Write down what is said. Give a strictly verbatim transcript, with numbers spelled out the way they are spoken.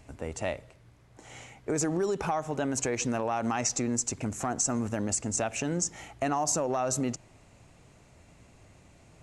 that they take. It was a really powerful demonstration that allowed my students to confront some of their misconceptions and also allows me to